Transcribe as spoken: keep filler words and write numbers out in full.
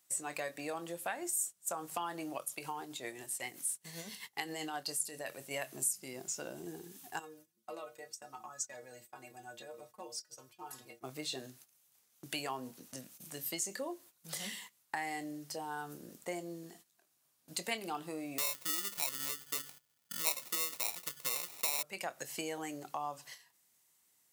and I go beyond your face. So I'm finding what's behind you in a sense. Mm-hmm. And then I just do that with the atmosphere. So um, a lot of people say my eyes go really funny when I do it, of course, because I'm trying to get my vision beyond the, the physical. Mm-hmm. And um, then depending on who you're communicating with, with what it feels like, of course. So I pick up the feeling of